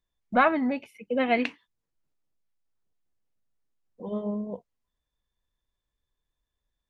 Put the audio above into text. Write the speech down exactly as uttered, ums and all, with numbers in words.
بعمل ميكس كده غريب. و-